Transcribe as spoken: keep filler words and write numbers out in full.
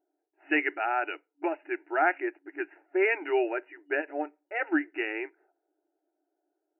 Say goodbye to busted brackets because FanDuel lets you bet on every game